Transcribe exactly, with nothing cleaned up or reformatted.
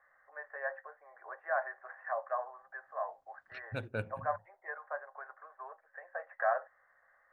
comecei a, tipo assim, odiar a rede social pra uso pessoal, porque eu ficava o dia inteiro fazendo coisa pros outros, sem sair de casa.